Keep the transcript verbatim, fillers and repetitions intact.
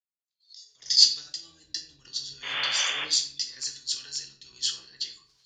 Participa activamente en numerosos eventos, foros y entidades defensoras del audiovisual gallego.